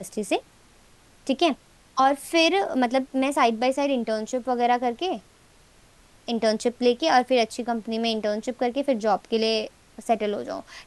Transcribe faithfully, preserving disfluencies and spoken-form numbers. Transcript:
University से, ठीक है। और फिर मतलब मैं साइड बाय साइड इंटर्नशिप वगैरह करके, इंटर्नशिप लेके और फिर अच्छी कंपनी में इंटर्नशिप करके फिर जॉब के लिए सेटल हो जाऊँ।